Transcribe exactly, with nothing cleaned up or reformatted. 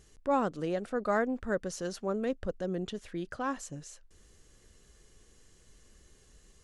Broadly and for garden purposes, one may put them into three classes.